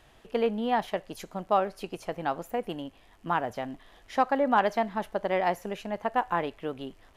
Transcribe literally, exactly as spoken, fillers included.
মেডিকেলে নিয়ে আসার কিছুক্ষণ পর চিকিৎসাধীন অবস্থায় তিনি মারা যান। সকালে মারা যান হাসপাতালের আইসোলেশনে থাকা আরেক রোগী।